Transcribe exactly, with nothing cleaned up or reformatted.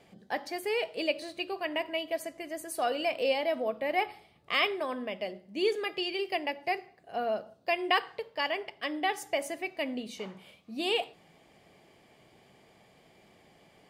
अच्छे से इलेक्ट्रिसिटी को कंडक्ट नहीं कर सकते, जैसे सॉइल है, एयर है, वाटर है and non metal. These material conductor conduct current under specific condition. ये